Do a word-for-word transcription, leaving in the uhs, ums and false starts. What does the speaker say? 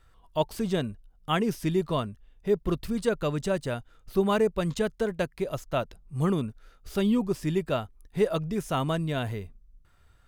Oxygen आणि silicon हे पृथ्वीच्या कवचाच्या सुमारे पंचाहत्तर टक्के असतात म्हणून संयुग सिलिका हे अगदी सामान्य आहे.